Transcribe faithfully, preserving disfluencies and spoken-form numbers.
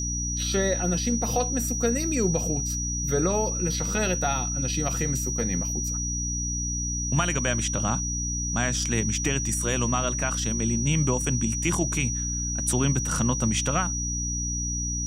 שאנשים פחות מסוכנים יהיו בחוץ, ולא לשחרר את האנשים הכי מסוכנים החוצה. ומה לגבי המשטרה? מה יש למשטרת ישראל לומר על כך שהם מלינים באופן בלתי חוקי עצורים בתחנות המשטרה?